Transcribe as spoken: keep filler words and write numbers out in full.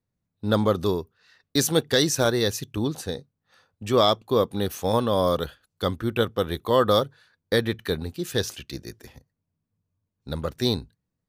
Number دو، اس میں کئی سارے ایسے ٹولز ہیں جو آپ کو اپنے فون اور کمپیوٹر پر ریکارڈ اور ایڈٹ کرنے کی فیسلٹی دیتے ہیں۔ نمبر تین،